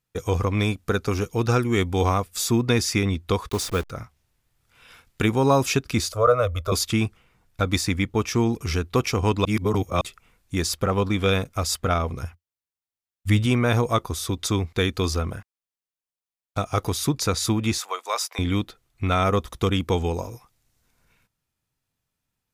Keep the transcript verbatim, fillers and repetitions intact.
Je ohromný, pretože odhaľuje Boha v súdnej sieni tohto sveta. Privolal všetky stvorené bytosti, aby si vypočul, že to, čo hodlá Bohu, je spravodlivé a správne. Vidíme ho ako sudcu tejto zeme. A ako sudca súdi svoj vlastný ľud, národ, ktorý povolal.